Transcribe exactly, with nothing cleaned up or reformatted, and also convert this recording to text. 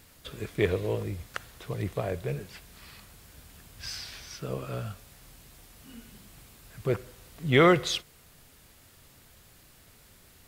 So if you have only twenty-five minutes. So, uh, but you're